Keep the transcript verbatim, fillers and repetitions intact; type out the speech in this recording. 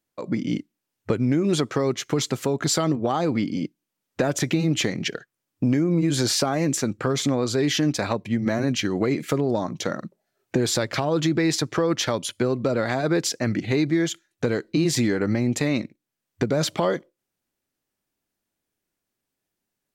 what we eat. But Noom's approach puts the focus on why we eat. That's a game changer. Noom uses science and personalization to help you manage your weight for the long term. Their psychology-based approach helps build better habits and behaviors that are easier to maintain. The best part?